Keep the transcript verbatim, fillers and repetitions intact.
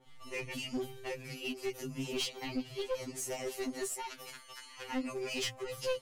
The king agreed with the wish and hid himself in the sack, and the wish quickly